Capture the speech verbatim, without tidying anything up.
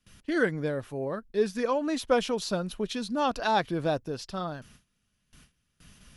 Hearing, therefore, is the only special sense which is not active at this time.